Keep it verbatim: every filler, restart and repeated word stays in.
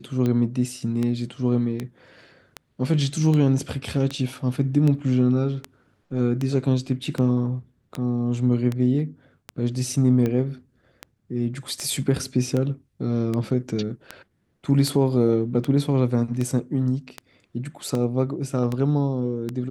toujours aimé dessiner, j'ai toujours aimé... En fait, j'ai toujours eu un esprit créatif. En fait, dès mon plus jeune âge, euh, déjà quand j'étais petit, quand, quand je me réveillais, bah, je dessinais mes rêves. Et du coup, c'était super spécial. Euh, en fait, euh, tous les soirs, euh, bah, tous les soirs, j'avais un dessin unique. Et du coup, ça a, vague- ça a vraiment euh, développé